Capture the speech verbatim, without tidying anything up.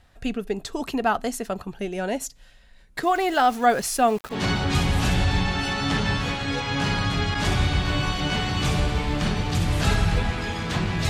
People have been talking about this, if I'm completely honest. Courtney Love wrote a song called...